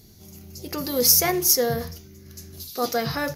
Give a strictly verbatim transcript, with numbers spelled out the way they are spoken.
It'll do a sensor, but I hope